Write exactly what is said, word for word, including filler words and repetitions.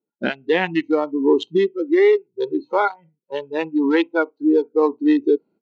And then if you want to go sleep again, then it's fine. And then you wake up three o'clock, three thirty.